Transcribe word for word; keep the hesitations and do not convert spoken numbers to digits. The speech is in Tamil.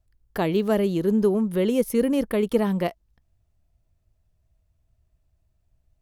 கழிவறை இருந்தும் வெளிய சிறுநீர் கழிக்கறாங்க.